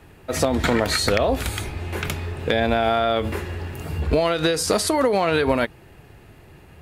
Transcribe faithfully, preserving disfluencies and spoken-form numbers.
Something for myself, and uh, wanted this. I sort of wanted it when I